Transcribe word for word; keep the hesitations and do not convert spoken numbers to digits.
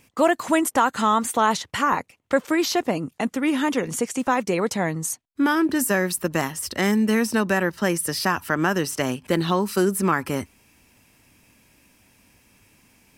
Go to quince.com slash pack for free shipping and three sixty-five day returns. Mom deserves the best, and there's no better place to shop for Mother's Day than Whole Foods Market.